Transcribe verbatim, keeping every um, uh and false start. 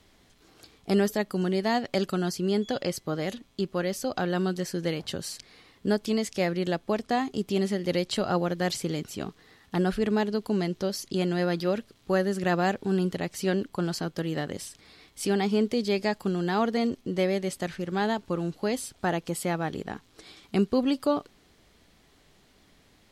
En nuestra comunidad, el conocimiento es poder y por eso hablamos de sus derechos. No tienes que abrir la puerta y tienes el derecho a guardar silencio, a no firmar documentos y en Nueva York puedes grabar una interacción con las autoridades. Si un agente llega con una orden, debe de estar firmada por un juez para que sea válida. En público,